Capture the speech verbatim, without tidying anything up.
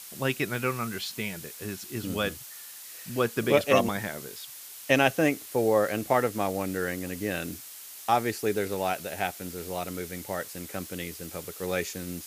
like it and I don't understand it is, is mm-hmm. what, what the biggest well, and, problem I have is. And I think for, and part of my wondering, and again, obviously there's a lot that happens. There's a lot of moving parts in companies and public relations